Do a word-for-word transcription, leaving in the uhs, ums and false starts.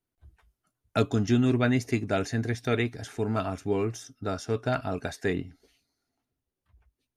El conjunt urbanístic del centre històric es forma als volts de sota el castell.